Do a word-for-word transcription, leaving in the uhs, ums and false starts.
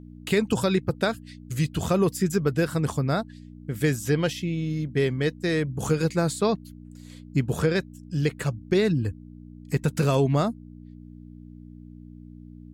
כן תוכל להיפתח, והיא תוכל להוציא את זה בדרך הנכונה, וזה מה שהיא באמת בוחרת לעשות. היא בוחרת לקבל את הטראומה,